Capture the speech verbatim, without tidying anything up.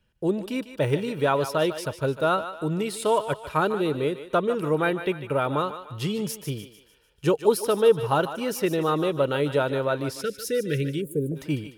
उनकी पहली व्यावसायिक सफलता उन्नीस सौ अट्ठानवे में तमिल रोमांटिक ड्रामा जीन्स थी, जो उस समय भारतीय सिनेमा में बनाई जाने वाली सबसे महंगी फ़िल्म थी।